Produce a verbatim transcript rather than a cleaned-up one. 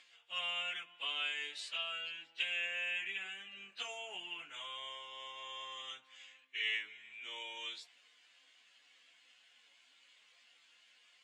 而百saltere entonan himnos